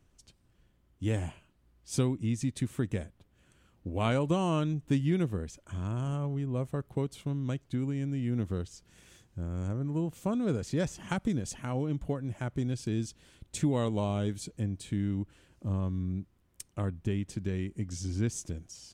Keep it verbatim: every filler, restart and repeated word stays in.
Yeah, so easy to forget. Wild on the universe. Ah, we love our quotes from Mike Dooley in the universe. Uh, having a little fun with us. Yes, happiness. How important happiness is to our lives and to um, our day-to-day existence.